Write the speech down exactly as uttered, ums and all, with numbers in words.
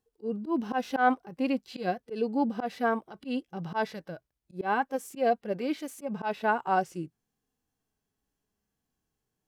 उर्दू भाषाम् अतिरिच्य तेलुगु भाषाम् अपि अभाषत, या तस्य प्रदेशस्य भाषा आसीत्।